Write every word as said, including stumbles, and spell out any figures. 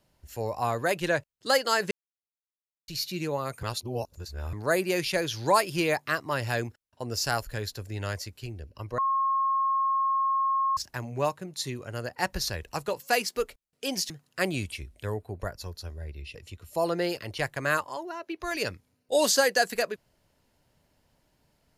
for our regular late night studio radio shows right here at my home on the south coast of the United Kingdom. I'm Brad, and welcome to another episode. I've got Facebook, Instagram and YouTube. They're all called Brett's Old Time Radio Show. If you could follow me and check them out, oh, that'd be brilliant. Also, don't forget, we